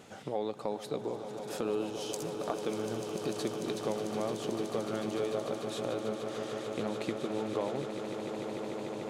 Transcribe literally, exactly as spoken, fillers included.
roller coaster, but for us at the minute it's, a, it's going well, so we've got to enjoy that, like I said, and you know, keep the run going.